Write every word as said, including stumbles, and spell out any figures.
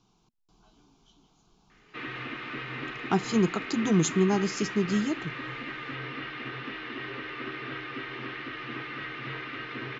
афина как ты думаешь мне надо сесть на диету